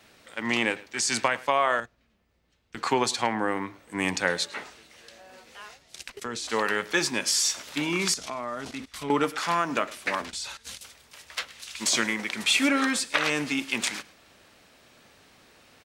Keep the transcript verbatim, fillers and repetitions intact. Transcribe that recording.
I mean it. This is by far the coolest homeroom in the entire school. First order of business. These are the code of conduct forms concerning the computers and the internet.